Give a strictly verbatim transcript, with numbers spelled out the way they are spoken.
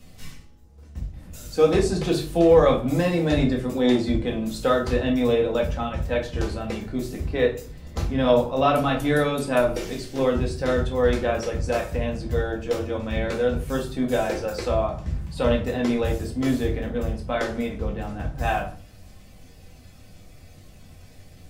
So this is just four of many, many different ways you can start to emulate electronic textures on the acoustic kit. You know, a lot of my heroes have explored this territory, guys like Zach Danziger, Jojo Mayer. They're the first two guys I saw starting to emulate this music, and it really inspired me to go down that path.